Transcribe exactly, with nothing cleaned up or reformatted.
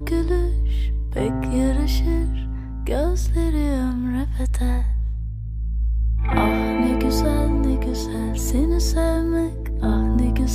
Gülüş pek yaraşır, gözleri ömre bedel. Ah ne güzel ne güzel seni sevmek, ah ne güzel.